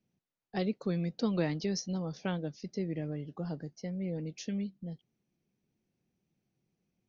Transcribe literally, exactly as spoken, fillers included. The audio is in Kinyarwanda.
ariko ubu imitungo yanjye yose n'amafaranga mfite birabarirwa hagati ya miliyoni icumi na